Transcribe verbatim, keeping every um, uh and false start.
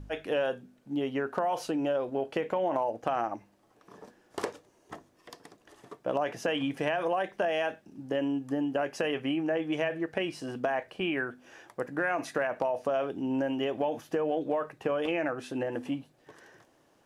like uh, your crossing uh, will kick on all the time. But like I say, if you have it like that, then then like I say, if even if you have your pieces back here with the ground strap off of it, and then it won't still won't work until it enters. And then if you